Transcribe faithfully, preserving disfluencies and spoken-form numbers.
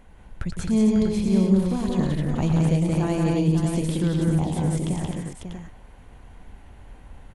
Pretend to feel flattered by his anxiety to secure the message together.